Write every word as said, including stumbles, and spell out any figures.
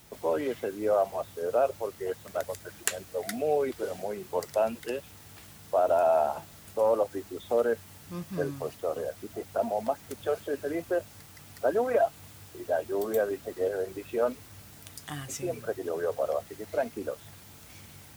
y ese día vamos a celebrar porque es un acontecimiento muy, pero muy importante para todos los difusores uh-huh. del folclore. Así que estamos más que chochos y felices. La lluvia, y la lluvia dice que es bendición, ah, y sí. siempre que llovió paró, así que tranquilos.